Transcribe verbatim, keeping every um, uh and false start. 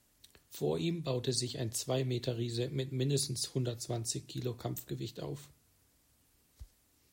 Vor ihm baute sich ein Zwei-Meter-Riese mit mindestens hundertzwanzig Kilo Kampfgewicht auf.